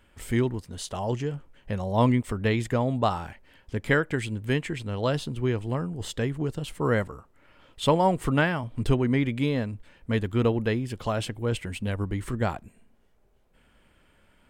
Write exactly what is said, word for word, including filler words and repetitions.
filled with nostalgia and a longing for days gone by. The characters and adventures and the lessons we have learned will stay with us forever. So long for now, until we meet again. May the good old days of classic westerns never be forgotten.